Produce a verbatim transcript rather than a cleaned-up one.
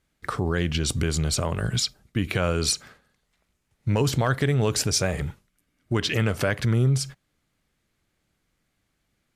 courageous business owners, because most marketing looks the same, which in effect means